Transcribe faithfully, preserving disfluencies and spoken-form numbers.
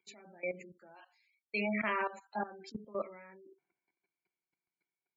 Surabaya juga. They have um, people around